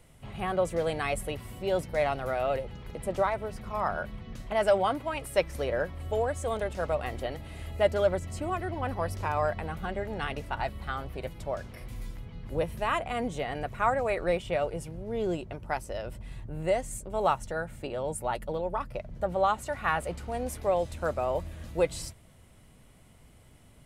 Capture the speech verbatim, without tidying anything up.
Handles really nicely, feels great on the road. It's a driver's car. It has a one point six liter four-cylinder turbo engine that delivers two hundred one horsepower and one hundred ninety-five pound-feet of torque. With that engine, the power-to-weight ratio is really impressive. This Veloster feels like a little rocket. The Veloster has a twin-scroll turbo, which